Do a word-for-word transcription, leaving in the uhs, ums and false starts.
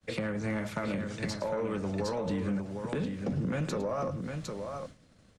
everything I found, everything it's all over the world, even. It meant a lot, it meant a lot.